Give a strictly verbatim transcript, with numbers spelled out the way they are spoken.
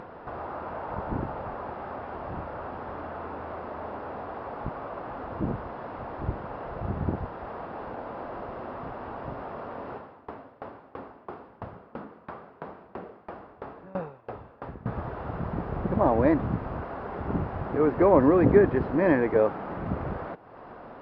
Come on, wind. It was going really good just a minute ago.